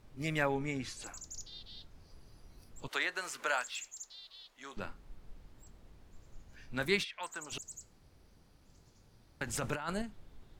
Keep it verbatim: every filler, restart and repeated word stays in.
nie miało miejsca. Oto jeden z braci, Juda, na wieść o tym, że zabrany,